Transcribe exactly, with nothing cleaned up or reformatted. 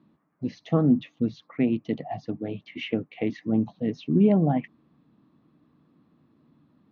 The stunt was created as a way to showcase Winkler's real-life